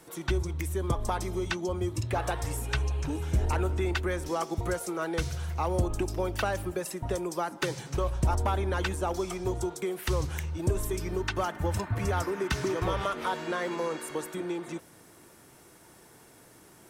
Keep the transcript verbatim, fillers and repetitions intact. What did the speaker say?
Today we the same party where you want me, we gather this. I know they impressed, but I go press on the neck. I want two point five and best ten over ten. So I party now use a way you know go game from. You know say you know bad, but from P R only play. Your mama had nine months, but still named you.